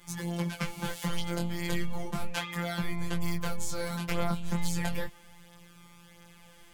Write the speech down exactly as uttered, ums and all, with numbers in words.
каждом берегу, окраины и до центра. Все как